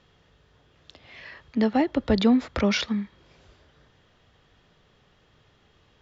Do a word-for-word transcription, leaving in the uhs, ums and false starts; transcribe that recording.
давай попадем в прошлом